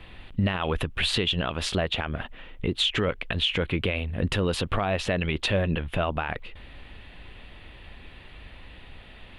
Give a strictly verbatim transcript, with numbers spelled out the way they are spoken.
Now with the precision of a sledgehammer, it struck and struck again until the surprised enemy turned and fell back.